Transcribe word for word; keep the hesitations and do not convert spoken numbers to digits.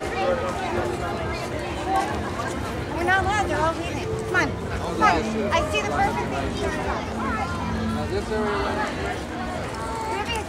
We're not allowed, they're all leaving. Come on, come on. I see the perfect thing. This area right here.